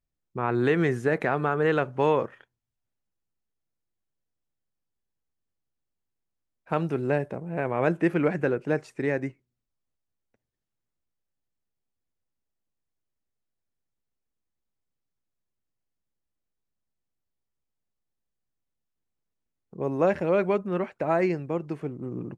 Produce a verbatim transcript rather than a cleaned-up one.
معلمي ازيك يا عم؟ عامل ايه الاخبار؟ الحمد لله تمام. عملت ايه في الوحده اللي قلت لها تشتريها دي؟ والله خلي بالك برضه، انا رحت عاين برضه في